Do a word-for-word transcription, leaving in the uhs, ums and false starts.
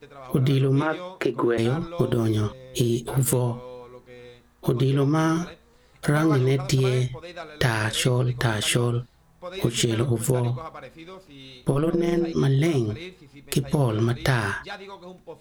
Odiloma kegueyo odonyo y uvo. Odiloma rangenetie ta shol ta shol ochelo uvo. Polonen maleng que pol mata